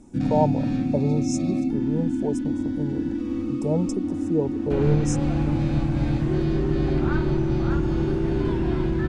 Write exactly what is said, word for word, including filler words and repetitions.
Cromwell, having received a reinforcement from England, again took the field early in the spring.